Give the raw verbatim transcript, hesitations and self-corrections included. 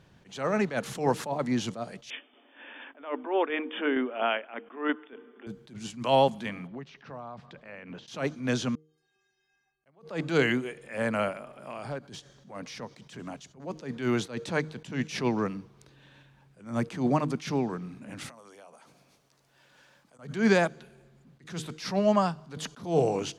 They were only about four or five years of age. And they were brought into uh, a group that, that was involved in witchcraft and Satanism. And what they do, and uh, I hope this won't shock you too much, but what they do is they take the two children and then they kill one of the children in front of the other. And they do that because the trauma that's caused